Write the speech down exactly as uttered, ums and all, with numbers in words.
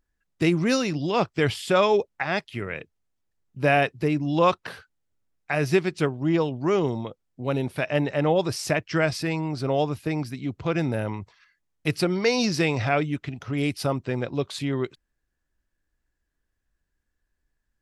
they really look, they're so accurate that they look as if it's a real room when in fact, and, and all the set dressings and all the things that you put in them. It's amazing how you can create something that looks you